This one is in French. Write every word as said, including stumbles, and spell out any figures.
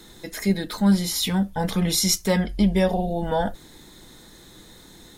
Les traits de transition entre le système ibéro-roman